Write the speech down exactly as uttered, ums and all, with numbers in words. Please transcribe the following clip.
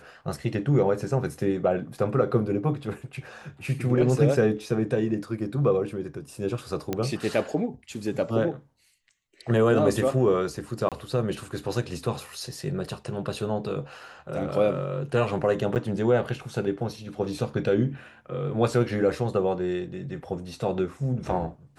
un script et tout. Et en vrai, c'est ça, en fait, c'était bah, c'était un peu la com de l'époque. Tu, vois. tu, tu, tu voulais Ouais, c'est montrer que vrai. ça- tu savais tailler des trucs et tout. Bah voilà, tu mettais ta petite signature, je trouve ça trop bien. C'était ta promo. Tu faisais ta Ouais. promo. Mais ouais, non, mais Non, tu c'est fou, vois, euh, c'est fou de savoir tout ça. Mais je trouve que c'est pour ça que l'histoire, c'est c'est une matière tellement passionnante. Euh, c'est incroyable. euh, tout à l'heure, j'en parlais avec un pote, il me disait, ouais, après, je trouve que ça dépend aussi du prof d'histoire que tu as eu. Euh, moi, c'est vrai que j'ai eu la chance d'avoir des, des, des profs d'histoire de fou. Enfin,